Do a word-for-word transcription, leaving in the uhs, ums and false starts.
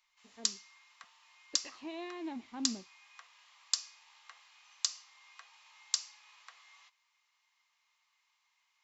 محمد احيانا محمد